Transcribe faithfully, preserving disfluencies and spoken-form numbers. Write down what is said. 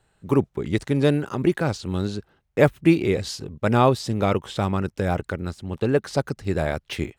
Group, یِتھ کٔنۍ زَن امریکہَس منٛز ایف ڈی اے یَس بناو سِنگارُک سامانہٕ تیار کرنس مُتعلِق سخٕت ہدایت چھِ۔